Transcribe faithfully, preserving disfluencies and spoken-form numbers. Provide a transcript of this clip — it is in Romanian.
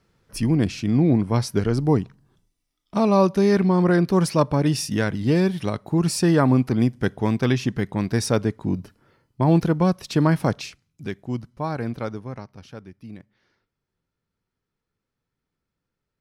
acțiune și nu un vas de război. Alaltăieri m-am reîntors la Paris, iar ieri, la curse, i-am întâlnit pe contele și pe contesa de Cud. M-au întrebat ce mai faci. De Cud pare într-adevăr atașat de tine.